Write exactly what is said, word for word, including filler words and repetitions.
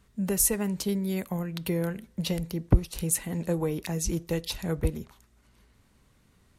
The seventeen-year-old girl gently pushed his hand away as he touched her belly.